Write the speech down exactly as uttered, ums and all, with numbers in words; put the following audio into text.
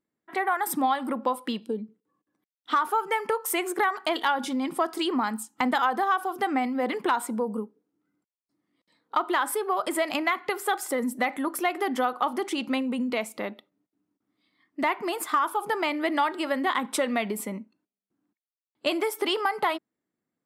acted on a small group of people. Half of them took six grams L-arginine for three months and the other half of the men were in placebo group. A placebo is an inactive substance that looks like the drug of the treatment being tested. That means half of the men were not given the actual medicine. In this three-month time,